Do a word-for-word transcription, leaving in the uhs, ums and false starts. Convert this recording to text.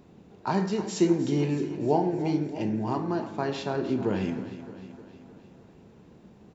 Ajit Singh Gill, Wong Ming and Muhammad Faishal Ibrahim.